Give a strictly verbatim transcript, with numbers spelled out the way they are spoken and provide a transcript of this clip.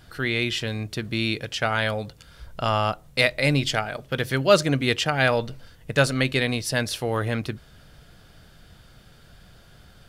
creation to be a child, uh, any child. But if it was going to be a child, it doesn't make it any sense for him to